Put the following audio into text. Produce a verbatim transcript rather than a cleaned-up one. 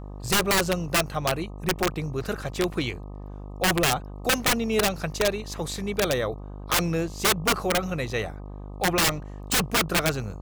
जेब्ला जों दानथामारि रिपर्टिं बोथोर खाथियाव फैयो, अब्ला कम्पानिनि रांखान्थियारि सावस्रिनि बेलायाव आंनो जेबो खौरां होनाय जाया, अब्ला आं जोबोद रागा जोङो।